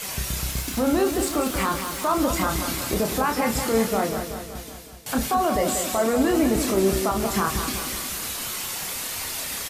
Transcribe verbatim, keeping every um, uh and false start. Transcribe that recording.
Remove the screw cap from the tap with a flathead screwdriver, and follow this by removing the screws from the tap.